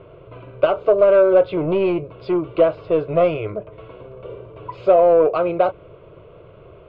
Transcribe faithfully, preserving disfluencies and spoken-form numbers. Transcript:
That's the letter that you need to guess his name. So, I mean, that...